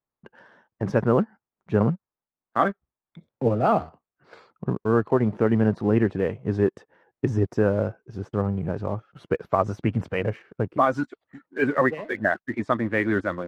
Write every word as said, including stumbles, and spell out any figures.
And Seth Miller, gentlemen. Hi. Hola. We're, we're recording thirty minutes later today. Is it? Is it? Uh, is this throwing you guys off? Sp- Faza speaking Spanish? Like, Faza, are we yeah. yeah, speaking something vaguely resembling